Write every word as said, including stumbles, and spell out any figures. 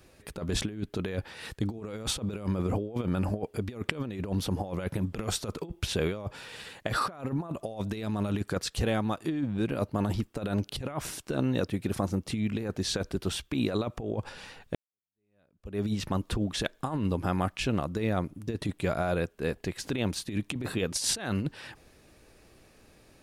beslut och det, det går att ösa beröm över hoven, men H- Björklöven är ju de som har verkligen bröstat upp sig. Jag är skärmad av det man har lyckats kräma ur, att man har hittat den kraften. Jag tycker det fanns en tydlighet i sättet att spela på, på det vis man tog sig an de här matcherna. Det, det tycker jag är ett, ett extremt styrkebesked. Sen